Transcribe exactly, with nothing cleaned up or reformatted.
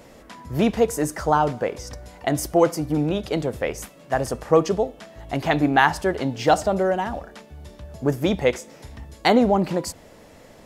VPix is cloud-based and sports a unique interface that is approachable and can be mastered in just under an hour. With VPix, anyone can